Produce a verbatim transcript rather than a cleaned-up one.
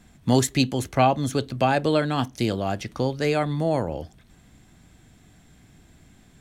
Most people's problems with the Bible are not theological, they are moral.